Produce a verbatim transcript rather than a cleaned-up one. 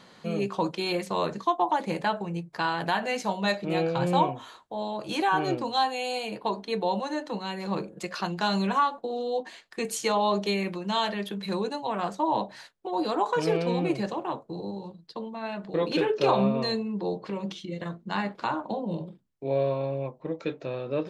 이 음, 거기에서 이제 커버가 되다 보니까 나는 정말 그냥 가서 음, 어 일하는 음, 동안에 거기에 머무는 동안에 거기 이제 관광을 하고 그 지역의 문화를 좀 배우는 거라서 뭐 여러 가지로 도움이 음, 되더라고. 정말 뭐 잃을 게 그렇겠다. 없는 뭐 그런 기회라고나 할까? 어. 와, 그렇겠다. 나도